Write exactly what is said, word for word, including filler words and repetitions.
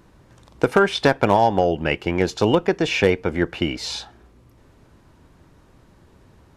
The first step in all mold making is to look at the shape of your piece.